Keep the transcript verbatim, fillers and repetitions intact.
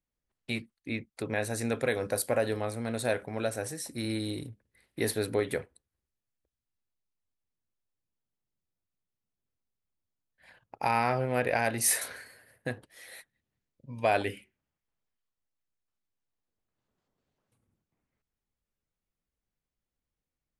y, y tú me vas haciendo preguntas para yo más o menos saber cómo las haces y, y después voy yo. Ah, María, ah, listo. Vale.